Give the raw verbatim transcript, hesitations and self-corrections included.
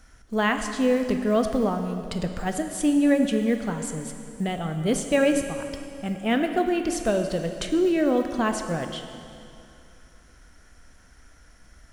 Last year, the girls belonging to the present senior and junior classes met on this very spot and amicably disposed of a two-year-old class grudge.